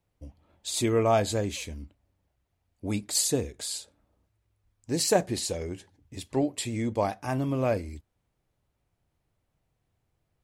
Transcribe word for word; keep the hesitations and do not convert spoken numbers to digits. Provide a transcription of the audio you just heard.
Serialization, Week six. This episode is brought to you by Animal Aid.